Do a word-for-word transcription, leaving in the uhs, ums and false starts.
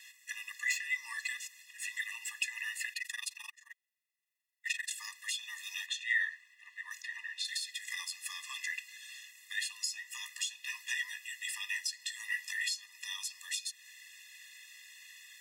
In an appreciating market, if you can get a home for two hundred fifty thousand dollars, appreciates five percent over the next year, it'll be worth three hundred sixty-two thousand five hundred dollars. Based on the same five percent down payment, you'd be financing two hundred thirty-seven thousand dollars versus